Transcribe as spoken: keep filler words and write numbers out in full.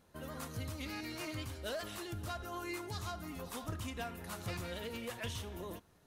احلب بدوي وابي خبر كيدان كخمي عشو